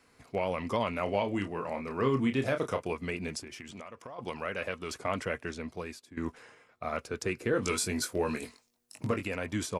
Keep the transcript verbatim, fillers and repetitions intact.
while I'm gone. Now, while we were on the road, we did have a couple of maintenance issues. Not a problem, right? I have those contractors in place to uh, to take care of those things for me. But again, I do